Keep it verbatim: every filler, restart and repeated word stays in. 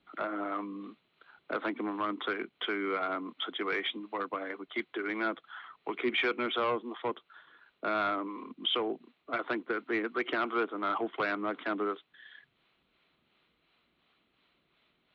Um, I think I'm run to to um, situations whereby we keep doing that, we'll keep shooting ourselves in the foot. Um, so I think that the the candidate, and hopefully I'm that candidate,